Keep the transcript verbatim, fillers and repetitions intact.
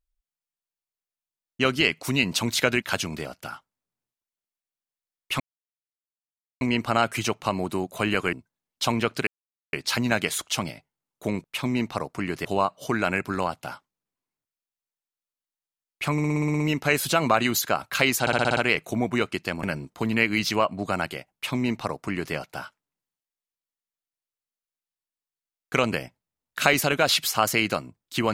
여기에 군인 정치가들 가중되었다. 평민파나 귀족파 모두 권력을 정적들을 잔인하게 숙청해 공평민파로 분류돼 호와 혼란을 불러왔다. 평민파의 수장 마리우스가 카이사르의 고모부였기 때문에 본인의 의지와 무관하게 평민파로 분류되었다. 그런데 카이사르가 십사 세이던 기원